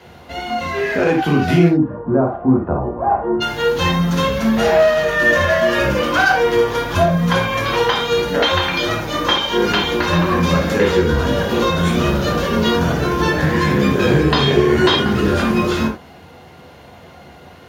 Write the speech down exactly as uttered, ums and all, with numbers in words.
care trudind le ascultau.